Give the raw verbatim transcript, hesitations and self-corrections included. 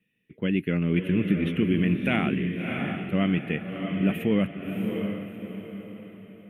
quelli che erano ritenuti disturbi mentali tramite la foratura